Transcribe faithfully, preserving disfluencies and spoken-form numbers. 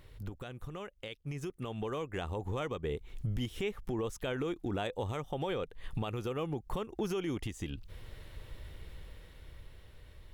দোকানখনৰ এক নিযুত নম্বৰৰ গ্ৰাহক হোৱাৰ বাবে বিশেষ পুৰস্কাৰ লৈ ওলাই অহাৰ সময়ত মানুহজনৰ মুখখন উজলি উঠিছিল।